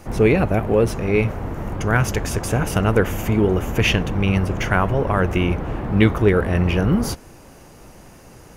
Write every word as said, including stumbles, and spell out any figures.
So yeah, that was a drastic success. Another fuel-efficient means of travel are the nuclear engines.